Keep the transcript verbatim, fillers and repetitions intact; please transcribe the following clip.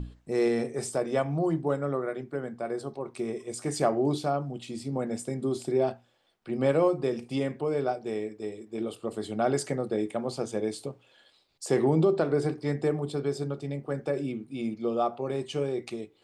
Eh, estaría muy bueno lograr implementar eso porque es que se abusa muchísimo en esta industria, primero del tiempo de, la, de, de, de los profesionales que nos dedicamos a hacer esto. Segundo, tal vez el cliente muchas veces no tiene en cuenta y, y lo da por hecho de que